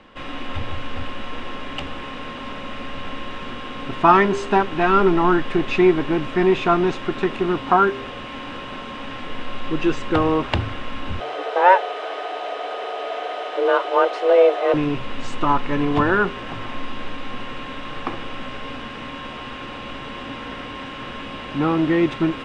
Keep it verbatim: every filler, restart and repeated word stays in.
The fine step down in order to achieve a good finish on this particular part, we'll just go that. Do not want to leave any stock anywhere. No engagement.